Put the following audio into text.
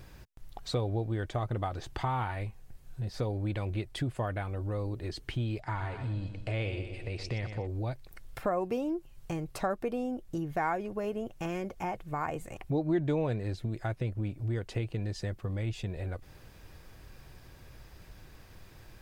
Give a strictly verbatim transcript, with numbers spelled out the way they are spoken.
So what we are talking about is pi. And so we don't get too far down the road is P I E A, and they stand for what? Probing, interpreting, evaluating, and advising. What we're doing is we, I think we, we are taking this information and